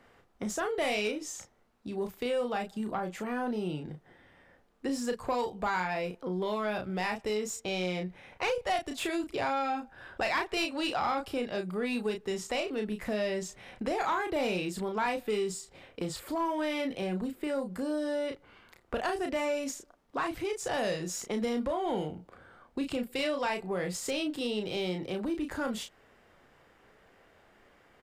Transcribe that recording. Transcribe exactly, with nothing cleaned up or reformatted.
And some days you will feel like you are drowning. This is a quote by Laura Mathis, and ain't that the truth, y'all? Like, I think we all can agree with this statement, because there are days when life is is flowing and we feel good, but other days life hits us and then boom, we can feel like we're sinking and, and we become sh-